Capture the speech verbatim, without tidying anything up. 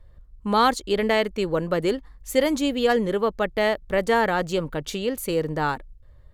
March இரண்டாயிரத்தி ஒன்பதில் சிரஞ்சீவியால் நிறுவப்பட்ட பிரஜா ராஜ்யம் கட்சியில் சேர்ந்தார்.